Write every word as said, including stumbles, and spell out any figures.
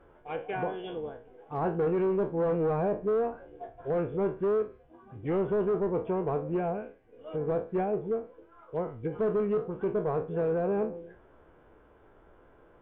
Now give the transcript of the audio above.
आज क्या आयोजन हुआ है? आज मनोरंजन का प्रोग्राम हुआ है अपने, और इसमें से डेढ़ सौ से ऊपर बच्चों ने भाग लिया है, शुरुआत किया है इसमें, और जितना दिन ये प्रतियोगिता बाहर से चले जा रहे हैं हम